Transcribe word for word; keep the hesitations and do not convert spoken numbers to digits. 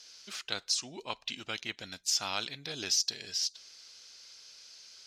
Prüft dazu, ob die übergebene Zahl in der Liste ist.